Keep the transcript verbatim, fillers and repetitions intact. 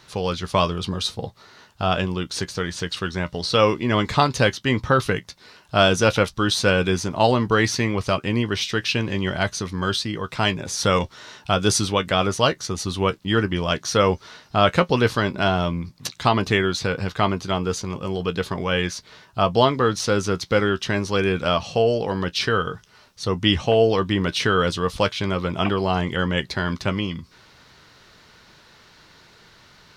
as your Father is merciful, uh, in Luke six thirty-six, for example. So, you know, in context, being perfect, uh, as F F Bruce said, is an all-embracing without any restriction in your acts of mercy or kindness. So uh, this is what God is like, so this is what you're to be like. So uh, a couple of different um, commentators ha- have commented on this in a, in a little bit different ways. Uh, Blongbird says it's better translated uh, whole or mature. So be whole or be mature, as a reflection of an underlying Aramaic term, tamim.